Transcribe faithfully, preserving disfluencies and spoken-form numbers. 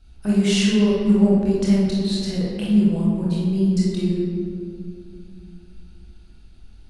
Are you sure you won't be tempted to tell anyone what you mean to do?